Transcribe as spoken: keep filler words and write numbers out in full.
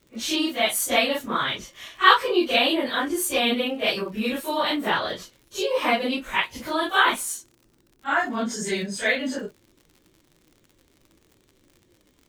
Achieve that state of mind. How can you gain an understanding that you're beautiful and valid? Do you have any practical advice? I want to zoom straight into the